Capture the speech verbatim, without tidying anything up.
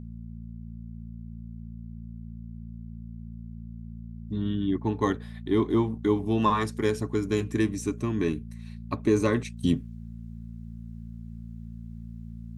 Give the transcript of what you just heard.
Sim, eu concordo. Eu, eu, eu vou mais para essa coisa da entrevista também. Apesar de que